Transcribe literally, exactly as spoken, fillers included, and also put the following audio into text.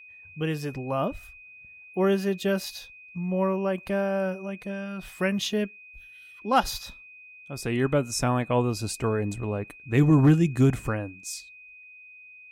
but is it love, or is it just more like a like a friendship, lust? I'll say you're about to sound like all those historians were like, they were really good friends.